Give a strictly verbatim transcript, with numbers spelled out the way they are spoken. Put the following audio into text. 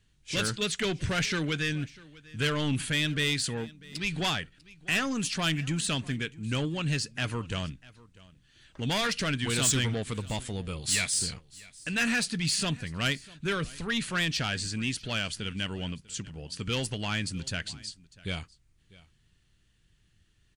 Sure. Let's let's go pressure within their own fan base or league-wide. Allen's trying to do something that no one has ever done. Lamar's trying to do Win something. Win a Super Bowl for the Buffalo Bills. Yes. Yeah. And that has to be something, right? There are three franchises in these playoffs that have never won the Super Bowl. It's the Bills, the Lions, and the Texans. Yeah.